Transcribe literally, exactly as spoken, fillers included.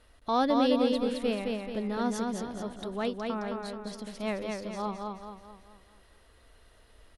All the maidens were fair, but Nausicaa of the white arms was the fairest of all.